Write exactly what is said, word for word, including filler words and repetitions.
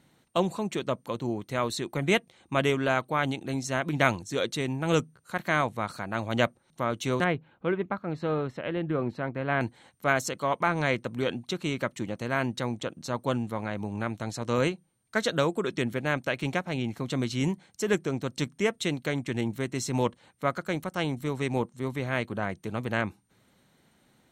Ông không triệu tập cầu thủ theo sự quen biết mà đều là qua những đánh giá bình đẳng dựa trên năng lực, khát khao và khả năng hòa nhập. Vào chiều nay, huấn luyện viên Park Hang-seo sẽ lên đường sang Thái Lan và sẽ có ba ngày tập luyện trước khi gặp chủ nhà Thái Lan trong trận giao quân vào ngày năm tháng sáu tới. Các trận đấu của đội tuyển Việt Nam tại King Cup hai không một chín sẽ được tường thuật trực tiếp trên kênh truyền hình vê tê xê một và các kênh phát thanh vê o vê một, vê o vê hai của Đài Tiếng nói Việt Nam.